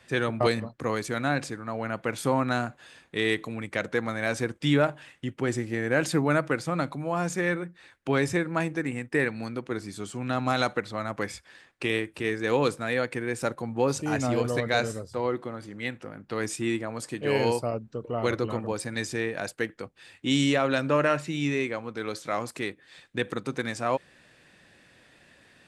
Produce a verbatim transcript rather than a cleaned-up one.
Ser un buen Ajá. profesional, ser una buena persona, eh, comunicarte de manera asertiva y pues en general ser buena persona. ¿Cómo vas a ser? Puedes ser más inteligente del mundo, pero si sos una mala persona, pues que, que es de vos, nadie va a querer estar con vos, Sí, así nadie vos lo va a querer tengas hacer. todo el conocimiento. Entonces sí, digamos que yo Exacto, claro, concuerdo con claro. vos en ese aspecto. Y hablando ahora sí de, digamos, de los trabajos que de pronto tenés ahora.